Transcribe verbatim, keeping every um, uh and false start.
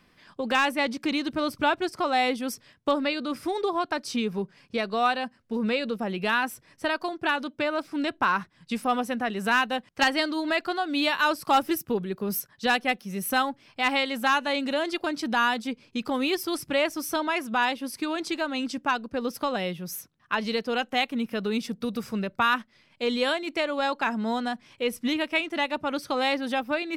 O gás é adquirido pelos próprios colégios por meio do fundo rotativo e agora, por meio do Vale Gás, será comprado pela Fundepar, de forma centralizada, trazendo uma economia aos cofres públicos, já que a aquisição é realizada em grande quantidade e, com isso, os preços são mais baixos que o antigamente pago pelos colégios. A diretora técnica do Instituto Fundepar, Eliane Teruel Carmona, explica que a entrega para os colégios já foi iniciada